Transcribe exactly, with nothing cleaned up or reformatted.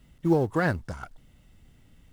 You will grant that.